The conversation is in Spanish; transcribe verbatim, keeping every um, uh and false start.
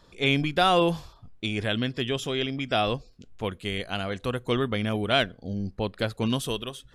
He invitado, y realmente yo soy el invitado, porque Anabel Torres Colbert va a inaugurar un podcast con nosotros